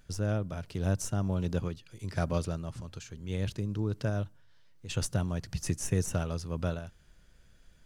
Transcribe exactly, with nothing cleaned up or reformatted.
ezzel, bárki lehet számolni, de hogy inkább az lenne a fontos, hogy miért indult el, és aztán majd picit szétszálazva bele